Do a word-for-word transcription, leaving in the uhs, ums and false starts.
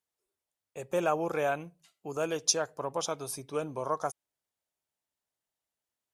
Epe laburrean, udaletxeak proposatu zituen borroka zenbait ekimen.